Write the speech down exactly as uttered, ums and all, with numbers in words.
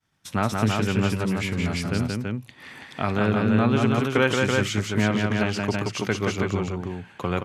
szesnastym, siedemnastym, osiemnastym, ale należy podkreślić, że Śmiały Gdańsk oprócz tego, że był kolebką